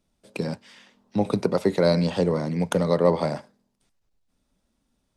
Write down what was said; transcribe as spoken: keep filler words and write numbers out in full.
ك- ممكن تبقى فكرة يعني حلوة، يعني ممكن اجربها يعني.